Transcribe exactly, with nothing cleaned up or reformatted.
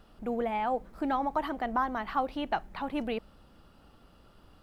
ดูแล้วคือน้องมันก็ทำกันบ้านมาเท่าที่แบบเท่าที่บรีฟ